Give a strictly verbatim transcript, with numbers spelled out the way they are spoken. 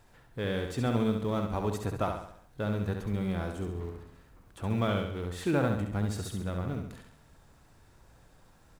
예, 지난 오 년 동안 바보짓 했다라는 대통령의 아주 정말 그 신랄한 비판이 있었습니다만은